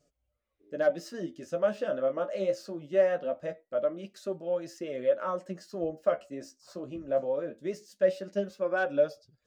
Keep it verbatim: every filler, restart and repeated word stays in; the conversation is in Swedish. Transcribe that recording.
Den här besvikelsen man känner, man är så jädra peppad. De gick så bra i serien. Allting såg faktiskt så himla bra ut. Visst, special teams var värdelöst.